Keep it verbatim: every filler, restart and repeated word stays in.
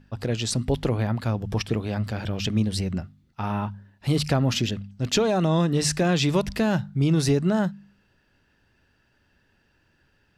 Akrát, že som po troch jamkách alebo po štyroch jamkách hral, že mínus jedna. A hneď kamoši, že no čo Jano, dneska životka? Mínus jedna?